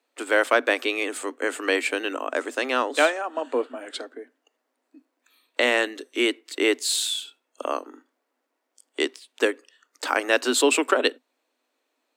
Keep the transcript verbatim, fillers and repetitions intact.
to verify banking inf- information and everything else. Yeah, yeah, I'm on both my X R P. And it it's um, it's they're tying that to social credit.